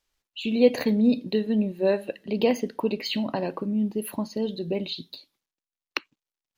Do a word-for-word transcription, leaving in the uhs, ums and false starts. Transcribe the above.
Juliette Rémy, devenue veuve, légua cette collection à la communauté française de Belgique.